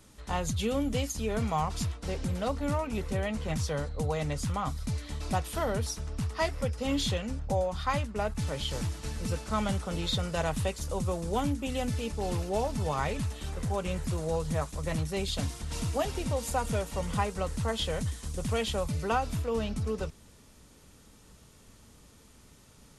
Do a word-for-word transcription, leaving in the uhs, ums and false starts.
as June this year marks the inaugural Uterine Cancer Awareness Month. But first, hypertension or high blood pressure is a common condition that affects over one billion people worldwide, according to the World Health Organization. When people suffer from high blood pressure, the pressure of blood flowing through the